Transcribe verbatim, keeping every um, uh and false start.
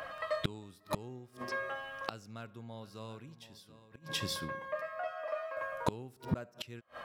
دزد گفت از مردم آزاری چه سود؟ گفت بدکرداری